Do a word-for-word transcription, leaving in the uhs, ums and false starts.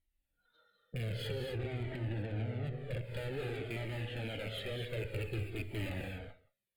Sobre el vint-i-nou, per tal de les noves generacions del Partit Popular.